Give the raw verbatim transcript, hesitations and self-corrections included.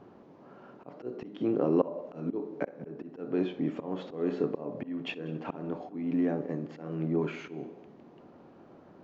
After taking a, lot, a look at the database, we found stories about Bill Chen, Tan Hui Liang, and Zhang Youshou.